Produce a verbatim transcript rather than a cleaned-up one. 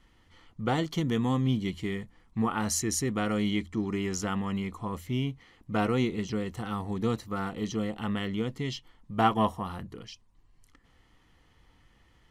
بلکه به ما میگه که مؤسسه برای یک دوره زمانی کافی برای اجرای تعهدات و اجرای عملیاتش بقا خواهد داشت.